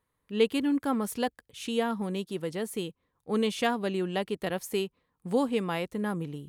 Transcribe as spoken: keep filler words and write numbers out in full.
لیکن ان کا مسلک شیعہ ہونے کی وجہ سے انہیں شاہ ولی اللہ کی طرف سے وہ حمایت نہ ملی۔